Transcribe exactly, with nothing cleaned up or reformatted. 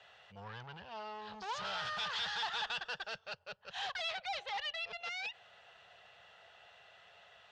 More M and M's. Are you guys editing tonight?